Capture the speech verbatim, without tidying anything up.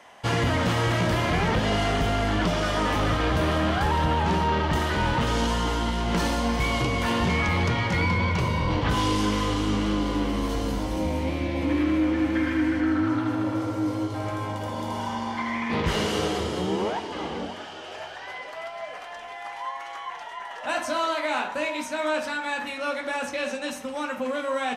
That's all I got. Thank you so much. I'm Matthew Logan Vasquez, and this is the wonderful River Rat.